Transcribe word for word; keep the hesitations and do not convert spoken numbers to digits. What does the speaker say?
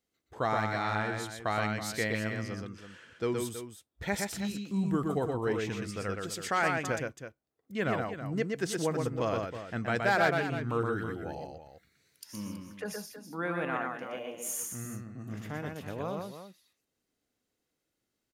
prying eyes, prying scams, and those, those pesky Uber corporations that are just trying to, to you know, you know nip, nip this one in the bud. bud. And by, and by that, that I mean murder you all. Mm. Just, just ruin our days. Mm-hmm. They're trying to kill us?